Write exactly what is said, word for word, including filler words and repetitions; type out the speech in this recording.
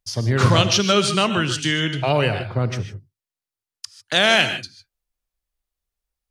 So I'm here to crunching help. Those numbers, dude. Oh, yeah, crunching. And